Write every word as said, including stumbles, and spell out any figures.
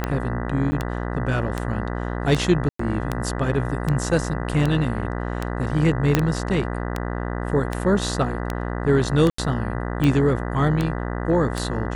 have endued the battlefront, I should believe, in spite of the incessant cannonade, that he had made a mistake, for at first sight there is no sign either of army or of soldier.